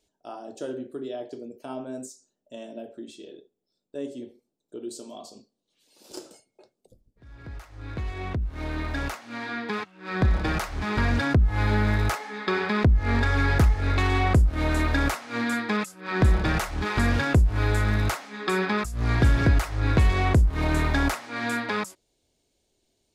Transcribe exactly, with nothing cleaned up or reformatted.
Uh, I try to be pretty active in the comments, and I appreciate it. Thank you. Go do something awesome.